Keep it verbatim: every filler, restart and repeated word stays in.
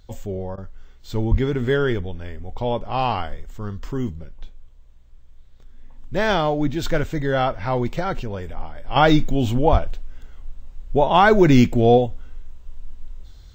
for, so we'll give it a variable name. We'll call it I for improvement. Now we just got to figure out how we calculate I. I equals what? Well, I would equal